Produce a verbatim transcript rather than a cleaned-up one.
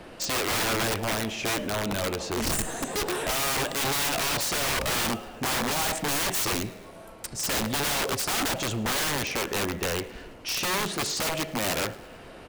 See it right on my white shirt, no one notices. um, and then also, um, my wife Nancy said, you know, it's not about just wearing a shirt every day. Choose the subject matter